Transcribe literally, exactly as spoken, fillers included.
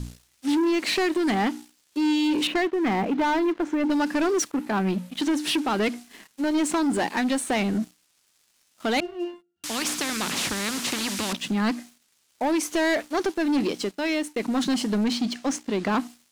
Brzmi jak chardonnay i chardonnay idealnie pasuje do makaronu z kurkami. I czy to jest przypadek? No nie sądzę, I'm just saying. Kolejny oyster mushroom, czyli boczniak. Oyster, no to pewnie wiecie, to jest, jak można się domyślić, ostryga.